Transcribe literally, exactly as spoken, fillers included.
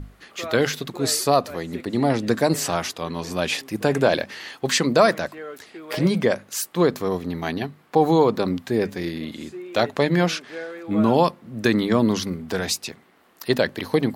читаешь, что такое саттва, и не понимаешь до конца, что оно значит, и так далее. В общем, давай так. Книга стоит твоего внимания. По выводам ты это и так поймешь, но до нее нужно дорасти. Итак, переходим к